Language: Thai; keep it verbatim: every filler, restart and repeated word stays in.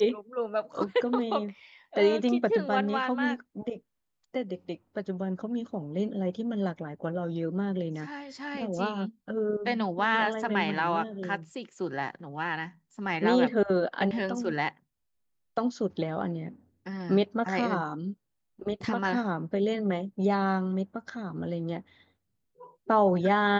หลุมๆแบบ เออก็มี เอแต่อจริงคิดๆปัจจุถึงวันบันนี้เขามีวานมากเด็กแต่เด็กๆปัจจุบันเขามีของเล่นอะไรที่มันหลากหลายกว่าเราเยอะมากเลยนะใช่ใช่แบบว่าจริงเออแต่หนูว่ามีอะไรสใมัยหม่เราอะๆมากเลยคลาสสิกสุดแหละหนูว่านะสมัยเราแบบนี่เธอบันเทิอันนี้ต้องงสุดแหละต้องสุดแล้วอันเนี้ยอ่าเม็ดมะขามอะไรเอ่ยเม็ดมะทำอะไรขามไปเล่นไหมยางเม็ดมะขามอะไรเงี้ยเป่ายา